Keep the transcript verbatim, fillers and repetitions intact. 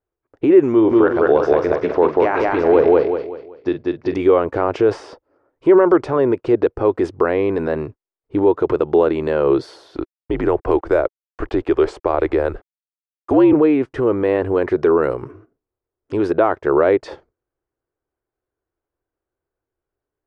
He didn't move for a couple of seconds before gasping away. Did, did, did he go unconscious? He remembered telling the kid to poke his brain, and then he woke up with a bloody nose. Maybe don't poke that particular spot again. Gawain waved to a man who entered the room. He was a doctor, right?